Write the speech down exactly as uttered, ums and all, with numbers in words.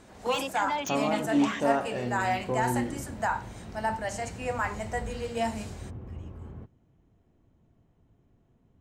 घेण्याचा निर्धार केलेला आहे आणि त्यासाठी सुद्धा मला प्रशासकीय मान्यता दिलेली आहे.